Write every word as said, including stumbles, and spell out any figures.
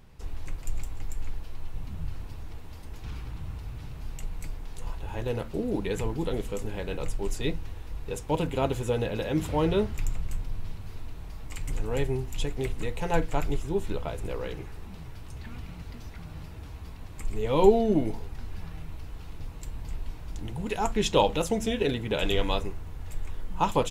Der Highlander, oh, der ist aber gut angefressen, der Highlander zwei C. Der spottet gerade für seine L M-Freunde. Der Raven checkt nicht, der kann halt gerade nicht so viel reißen, der Raven. Jo! Gut abgestaubt, das funktioniert endlich wieder einigermaßen. Ach, was